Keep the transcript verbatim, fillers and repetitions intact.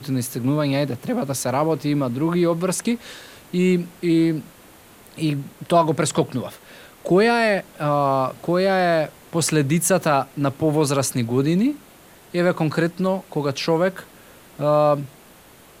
на истегнување, ајде, треба да се работи, има други обврски и, и, и тоа го прескокнував. Која е, а, која е последицата на повозрасни години? Еве конкретно, кога човек а,